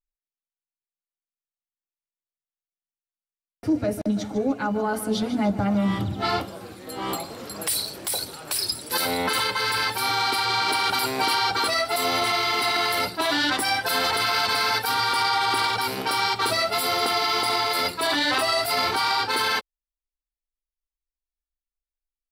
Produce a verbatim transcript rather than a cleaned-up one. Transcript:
tú pesničku a volá sa Žehnaj, Pane.